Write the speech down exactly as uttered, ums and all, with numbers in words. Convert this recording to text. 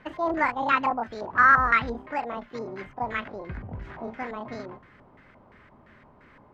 Look, I got double feed. Ah, oh, he split my feed. He split my feed. He split my feed.